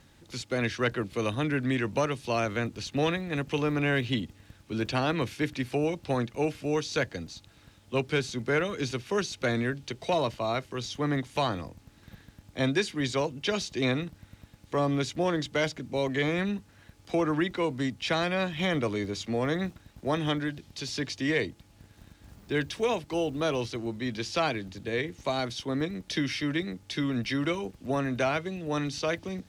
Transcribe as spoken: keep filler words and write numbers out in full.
The Spanish record for the hundred meter butterfly event this morning in a preliminary heat with a time of fifty-four point oh four seconds. Lopez Zubero is the first Spaniard to qualify for a swimming final. And this result just in from this morning's basketball game. Puerto Rico beat China handily this morning, one hundred to sixty-eight. There are twelve gold medals that will be decided today, five swimming, two shooting, two in judo, one in diving, one in cycling,